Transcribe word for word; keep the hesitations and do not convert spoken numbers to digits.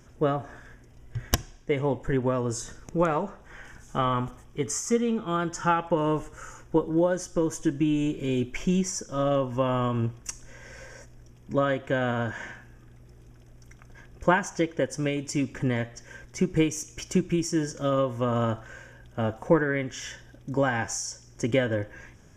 well, they hold pretty well as well. Um, it's sitting on top of what was supposed to be a piece of um, like uh, plastic that's made to connect two, piece, two pieces of uh, uh, quarter inch glass together.